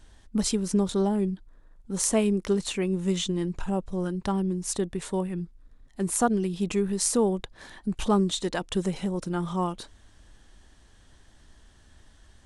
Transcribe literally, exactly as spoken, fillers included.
But he was not alone. The same glittering vision in purple and diamond stood before him, and suddenly he drew his sword and plunged it up to the hilt in her heart.